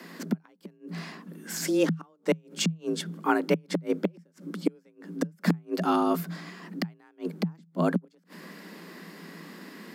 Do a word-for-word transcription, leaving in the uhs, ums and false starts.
but I can see how they change on a day-to-day basis using this kind of dynamic dashboard, which is